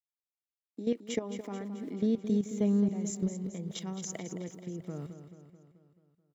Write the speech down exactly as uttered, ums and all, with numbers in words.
Yip Cheong Fun, Lee Ti Seng Desmond and Charles Edward Faber.